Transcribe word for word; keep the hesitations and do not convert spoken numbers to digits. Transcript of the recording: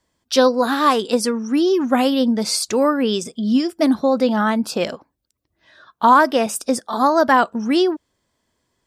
July is rewriting the stories you've been holding on to. August is all about re-